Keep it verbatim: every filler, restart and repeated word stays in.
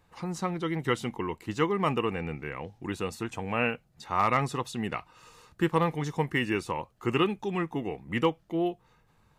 환상적인 결승골로 기적을 만들어냈는데요. 우리 선수들 정말 자랑스럽습니다. 피파는 공식 홈페이지에서 그들은 꿈을 꾸고 믿었고